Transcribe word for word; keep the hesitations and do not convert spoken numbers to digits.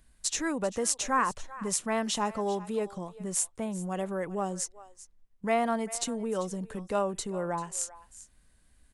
It's true, but this trap, this ramshackle old vehicle, this thing, whatever it was, ran on its two wheels and could go to Arras.